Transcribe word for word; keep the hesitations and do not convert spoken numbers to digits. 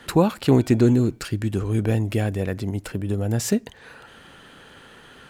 qui ont été donnés aux tribus de Ruben, Gad et à la demi-tribu de Manassé.